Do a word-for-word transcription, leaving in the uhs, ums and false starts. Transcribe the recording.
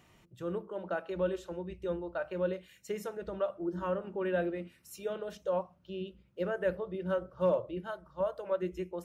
জনুক্রম কাকে বলে, সমবৃত্তি অঙ্গ কাকে বলে, সেই সঙ্গে তোমরা উদাহরণ করে রাখবে। সিওনো স্টক কি। এবার দেখো বিভাগ ঘ। বিভাগ ঘ তোমাদের যে